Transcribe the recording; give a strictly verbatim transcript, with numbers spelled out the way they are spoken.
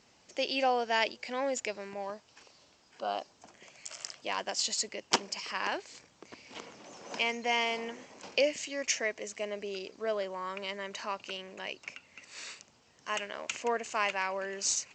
if they eat all of that, you can always give them more. But yeah, that's just a good thing to have. And then if your trip is going to be really long, and I'm talking like, I don't know, four to five hours,